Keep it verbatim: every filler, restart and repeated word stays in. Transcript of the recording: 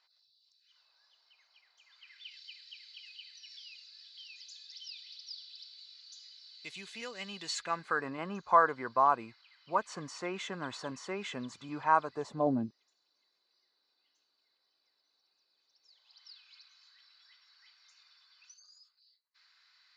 If you feel any discomfort in any part of your body, what sensation or sensations do you have at this moment?